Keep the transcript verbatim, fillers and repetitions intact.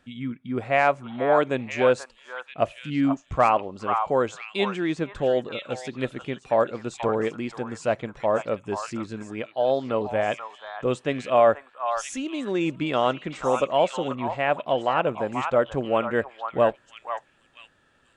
you you have more than just a few problems. And of course, injuries have told a, a significant part of the story, at least in the second part of this season. We all know that. Those things are seemingly beyond control, but also when you have a lot of them, you start to wonder, well,